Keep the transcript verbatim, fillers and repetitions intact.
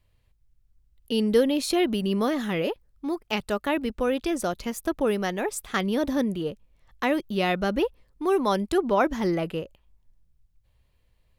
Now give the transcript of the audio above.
ইণ্ডোনেছিয়াৰ বিনিময় হাৰে মোক এটকাৰ বিপৰীতে যথেষ্ট পৰিমাণৰ স্থানীয় ধন দিয়ে আৰু ইয়াৰ বাবে মোৰ মনটো বৰ ভাল লাগে।